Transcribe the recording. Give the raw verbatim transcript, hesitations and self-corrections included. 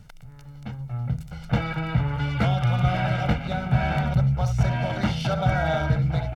Entre mère bien mère de passer pour des chavards, des mecs